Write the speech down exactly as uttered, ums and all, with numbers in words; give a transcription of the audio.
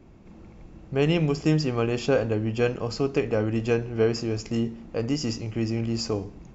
many Muslims in Malaysia and the region also take their religion very seriously and this is increasingly so